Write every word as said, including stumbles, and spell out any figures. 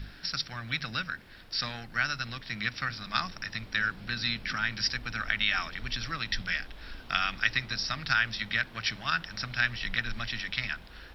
for, and we delivered. So rather than looking gift horse in the mouth, I think they're busy trying to stick with their ideology, which is really too bad. Um, I think that sometimes you get what you want, and sometimes you get as much as you can.